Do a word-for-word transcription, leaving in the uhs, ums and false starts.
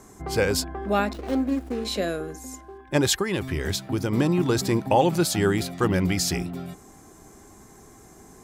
says, "Watch N B C shows." And a screen appears with a menu listing all of the series from N B C.